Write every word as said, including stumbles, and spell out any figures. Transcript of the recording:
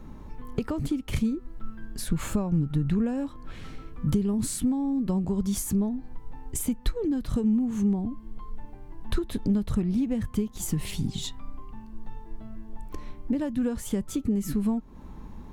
Et quand il crie, sous forme de douleur, d'élancement, d'engourdissement, c'est tout notre mouvement, toute notre liberté qui se fige. Mais la douleur sciatique n'est souvent